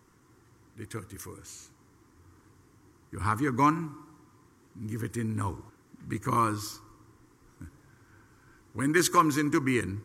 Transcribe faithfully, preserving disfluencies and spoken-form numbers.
the thirty-first. You have your gun, give it in now. Because when this comes into being,